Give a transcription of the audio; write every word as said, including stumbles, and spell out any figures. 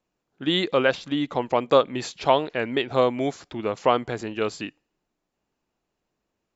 Lee allegedly confronted Miss Chung and made her move to the front passenger seat.